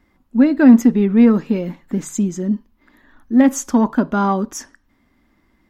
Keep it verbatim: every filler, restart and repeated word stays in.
We're going to be real here this season. Let's talk about